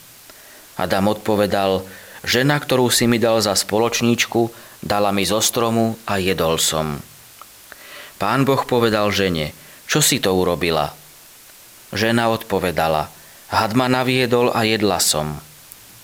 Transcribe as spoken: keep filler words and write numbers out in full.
Adam odpovedal: Žena, ktorú si mi dal za spoločníčku, dala mi zo stromu a jedol som. Pán Boh povedal žene: Čo si to urobila? Žena odpovedala: Had ma naviedol a jedla som.